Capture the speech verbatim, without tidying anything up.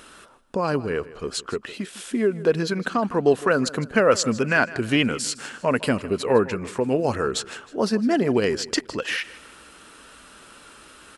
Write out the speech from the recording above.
By way of postscript, he feared that his incomparable friend's comparison of the gnat to Venus, on account of its origin from the waters, was in many ways ticklish.